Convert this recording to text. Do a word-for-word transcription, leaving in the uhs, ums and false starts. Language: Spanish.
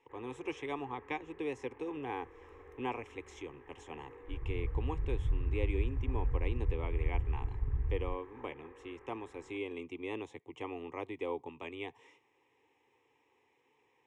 Cuando nosotros llegamos acá, yo te voy a hacer toda una, una reflexión personal. Y que como esto es un diario íntimo, por ahí no te va a agregar nada. Pero bueno, si estamos así en la intimidad, nos escuchamos un rato y te hago compañía.